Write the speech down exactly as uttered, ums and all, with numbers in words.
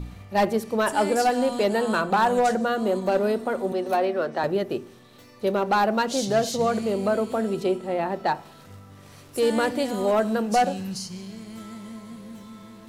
રાજેશકુમાર અગ્રવાલની પેનલમાં બાર વોર્ડમાં મેમ્બરોએ પણ ઉમેદવારી નોંધાવી હતી, જેમાં બારમાંથી દસ વોર્ડ મેમ્બરો પણ વિજયી થયા હતા. તેમાંથી જ વોર્ડ નંબર